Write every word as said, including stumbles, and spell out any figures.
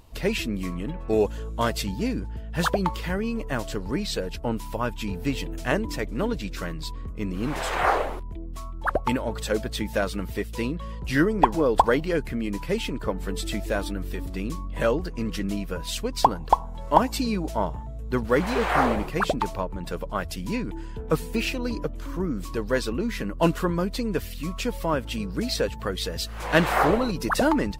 Education Union, or I T U, has been carrying out a research on five G vision and technology trends in the industry. In October two thousand fifteen, during the World Radio Communication Conference two thousand fifteen, held in Geneva, Switzerland, I T U R, the Radio Communication Department of I T U, officially approved the resolution on promoting the future five G research process and formally determined